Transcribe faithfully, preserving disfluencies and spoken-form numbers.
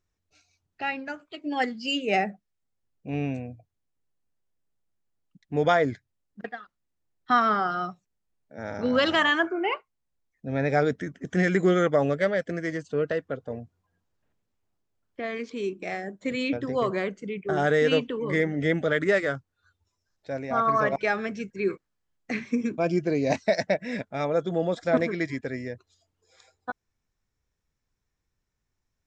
Kind of technology है। हम्म mobile. बता। हाँ गूगल करा ना तूने? मैंने कहा इतनी इतनी जल्दी गूगल कर पाऊंगा क्या? मैं इतनी तेजी से टाइप करता हूँ। चल ठीक है, थ्री चल टू ठीक हो है। गया, थ्री टू अरे ये थ्री तो टू हो गेम गया। गेम पलट गया क्या? चल ये हाँ आखिरी और सवाल। क्या, मैं जीत रही हूँ। हाँ जीत रही है। हाँ मतलब तू मोमोज खिलाने के लिए जीत रही है।